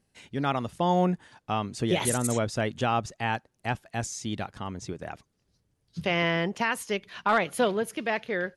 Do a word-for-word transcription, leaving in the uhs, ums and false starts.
You're not on the phone. Um, so, yeah, yes. Get on the website, jobs at f s c dot com, and see what they have. Fantastic. All right. So let's get back here